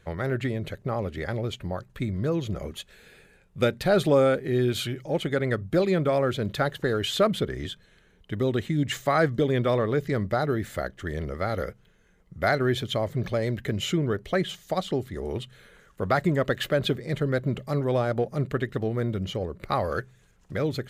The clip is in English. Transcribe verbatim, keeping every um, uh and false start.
Energy and technology analyst Mark P. Mills notes that Tesla is also getting a billion dollars in taxpayer subsidies to build a huge five billion dollars lithium battery factory in Nevada. Batteries, it's often claimed, can soon replace fossil fuels for backing up expensive, intermittent, unreliable, unpredictable wind and solar power. Mills